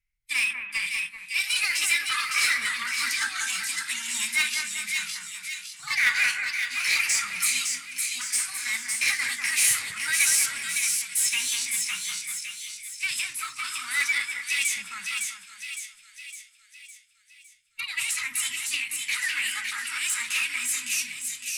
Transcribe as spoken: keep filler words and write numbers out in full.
对对，人类的时间比我看的，我觉得我脸觉得被黏在这里黏在。我哪怕不看手机，我出门看到一棵树搁在树里面，前一阵子就已经足够你们这这个情况，这个情况。但我是想进去，看到每一个房子，我也想开门进去。